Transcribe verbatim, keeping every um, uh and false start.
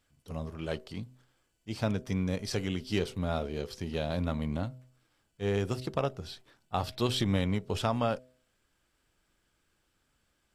τον Ανδρουλάκη. Είχαν την εισαγγελική, ας πούμε, άδεια αυτή για ένα μήνα. Ε, δόθηκε παράταση. Αυτό σημαίνει πως άμα